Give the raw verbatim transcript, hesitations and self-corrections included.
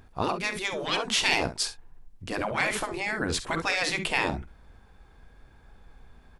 I'll give you one chance. Get away from here as quickly as you can.